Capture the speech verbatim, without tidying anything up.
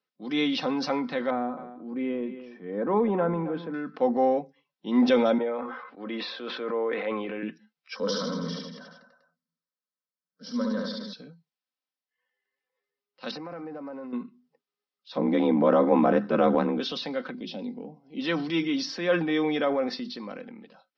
우리의 현 상태가 우리의 죄로 인함인 것을 보고 인정하며 우리 스스로의 행위를 조사하는 것입니다. 무슨 말인지 아시겠어요? 다시 말합니다마는 성경이 뭐라고 말했더라고 하는 것을 생각할 것이 아니고 이제 우리에게 있어야 할 내용이라고 하는 것을 잊지 말아야 됩니다.